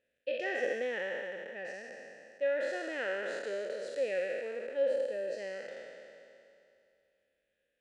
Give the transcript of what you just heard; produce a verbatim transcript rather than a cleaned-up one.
It doesn't matter, Professor. There are some hours still to spare before the post goes out.